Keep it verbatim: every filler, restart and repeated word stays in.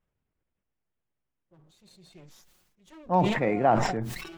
Sì, sì, sì. Diciamo che Ok, grazie.